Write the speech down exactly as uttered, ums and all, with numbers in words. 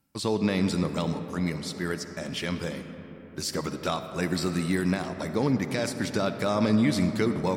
Household names in the realm of premium spirits and champagne. Discover the top flavors of the year now by going to Caskers dot com and using code WELCOME.